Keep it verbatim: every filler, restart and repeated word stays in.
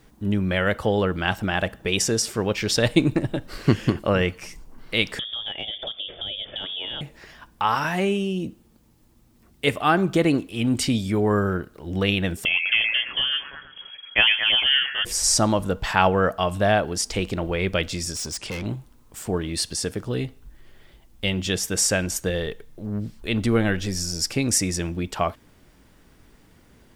numerical or mathematic basis for what you're saying. Like, it could... I... If I'm getting into your lane and th- some of the power of that was taken away by Jesus is King for you specifically, in just the sense that in doing our Jesus is King season, we talked